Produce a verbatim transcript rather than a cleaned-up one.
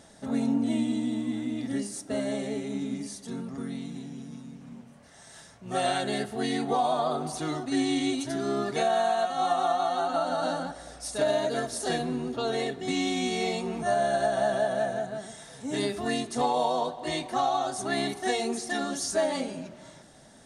We needed space to breathe. That if we want to be together, instead of simply being there, if we talk because we've things to say,